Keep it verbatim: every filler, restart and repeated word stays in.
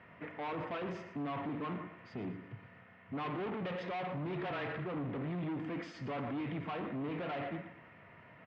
all files. Now click on save. Now go to desktop, make a right click on W U Fix dot bat file, make a right click.